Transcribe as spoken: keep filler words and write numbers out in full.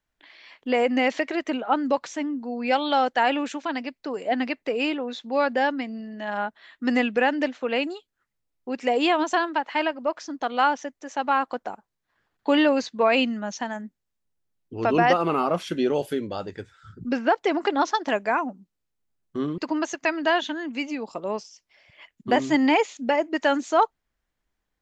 لان فكرة الانبوكسنج ويلا تعالوا شوف انا جبته انا جبت ايه الاسبوع ده من من البراند الفلاني، وتلاقيها مثلا فاتحه لك بوكس مطلعه ست سبع قطع كل اسبوعين مثلا. ودول فبقت بقى ما نعرفش بيروحوا فين بعد كده. بالظبط ممكن اصلا ترجعهم، مم. تكون بس بتعمل ده عشان الفيديو وخلاص. بس مم. الناس بقت بتنساق